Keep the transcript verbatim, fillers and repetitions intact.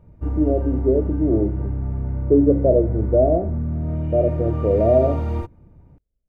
um objeto do outro, seja para ajudar, para controlar,